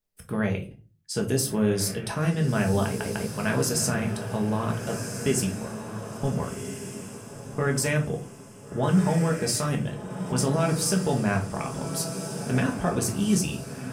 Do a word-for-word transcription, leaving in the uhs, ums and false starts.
Great. So this was a time in my life when I was assigned a lot of busy work, homework. For example, one homework assignment was a lot of simple math problems. The math part was easy,